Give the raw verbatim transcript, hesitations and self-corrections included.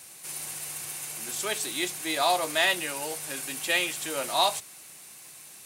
The switch that used to be auto manual has been changed to an off